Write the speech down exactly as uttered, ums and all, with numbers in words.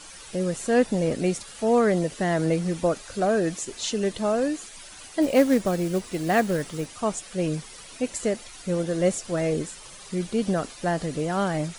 There were certainly at least four in the family who bought clothes at Shillitoe's, and everybody looked elaborately costly, except Hilda Lessways, who did not flatter the eye.